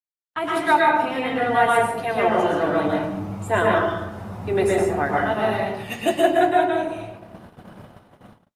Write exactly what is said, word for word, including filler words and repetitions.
I just dropped a pan and realized the camera wasn't rolling. Sound. You missed this part.